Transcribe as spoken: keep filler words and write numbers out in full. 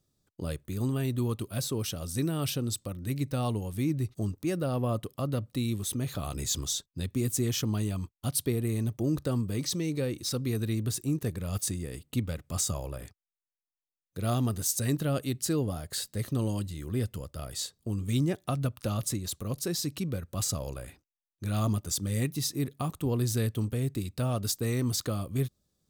lai pilnveidotu esošās zināšanas par digitālo vidi un piedāvātu adaptīvus mehānismus nepieciešamajam atspēriena punktam veiksmīgai sabiedrības integrācijai kiberpasaulē. Grāmatas centrā ir cilvēks, tehnoloģiju lietotājs un viņa adaptācijas procesi kiberpasaulē. Grāmatas mērķis ir aktualizēt un pētīt tādas tēmas kā